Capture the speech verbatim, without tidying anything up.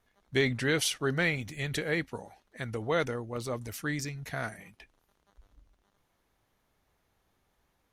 Big drifts remained into April, and the weather was of the freezing kind.